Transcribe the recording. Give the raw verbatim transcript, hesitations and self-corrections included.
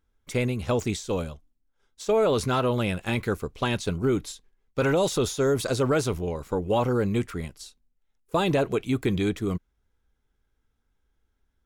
Maintaining healthy soil. Soil is not only an anchor for plants and roots, but it also serves as a reservoir for water and nutrients. Find out what you can do to improve